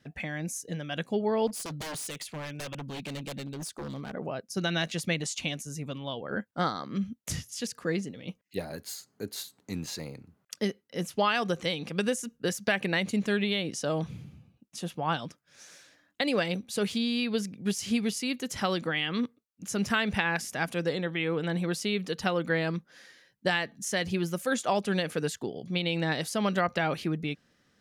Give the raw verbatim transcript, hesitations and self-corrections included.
parents in the medical world, so those six were inevitably going to get into the school no matter what. So then that just made his chances even lower. Um, it's just crazy to me. Yeah, it's it's insane. It, it's wild to think, but this is this is back in nineteen thirty-eight, so it's just wild. Anyway, so he was he received a telegram. Some time passed after the interview, and then he received a telegram that said he was the first alternate for the school, meaning that if someone dropped out, he would be